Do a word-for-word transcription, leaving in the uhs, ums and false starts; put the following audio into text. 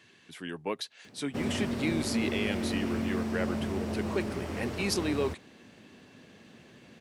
for your books, so you should use the A M Z Reviewer Grabber tool to quickly and easily locate